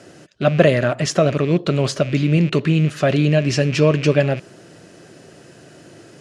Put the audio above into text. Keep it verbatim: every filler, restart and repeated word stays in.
La Brera è stata prodotta nello stabilimento Pininfarina di San Giorgio Canavese.